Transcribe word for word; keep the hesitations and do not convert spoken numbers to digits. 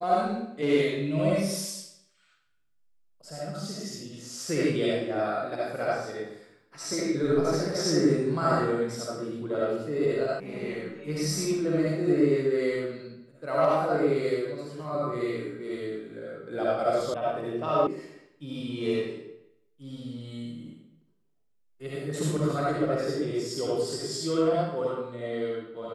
Pan eh, no es, o sea, no sé si seria es la, la frase. Hace, lo que pasa es que hace de malo en esa película, ¿viste? Eh, es simplemente de, de trabaja de, ¿cómo se llama? De, de, de la persona del Estado y, eh, y es, es un personaje que parece que se obsesiona con, eh, con